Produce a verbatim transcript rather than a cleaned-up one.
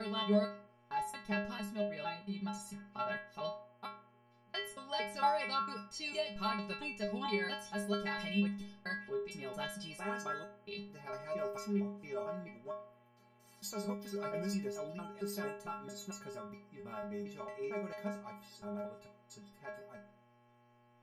your class. I can't possibly realize you must see other help. Let's let's alright up to get part of the point to hold here. Let's just look at Penny would get her would be meals last Jesus. Last my lucky to have had your family feel on me. So I hope this I can see this only on the side top because I'll be my baby. So I got a cousin I've some I would to have I